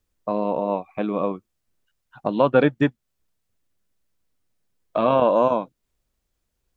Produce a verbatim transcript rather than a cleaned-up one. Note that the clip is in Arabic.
اه اه حلو قوي. الله، ده ريد ديد. اه اه